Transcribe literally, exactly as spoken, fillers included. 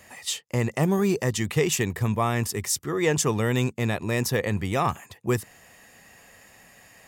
And Emory Education combines experiential learning in Atlanta and beyond with